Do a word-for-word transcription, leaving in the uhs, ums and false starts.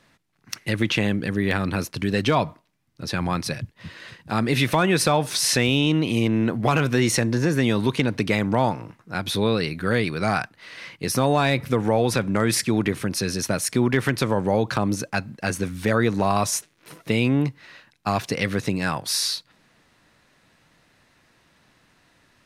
every champ, every hound has to do their job. That's our mindset. Um, if you find yourself seen in one of these sentences, then you're looking at the game wrong. Absolutely agree with that. It's not like the roles have no skill differences. It's that skill difference of a role comes at, as the very last thing after everything else.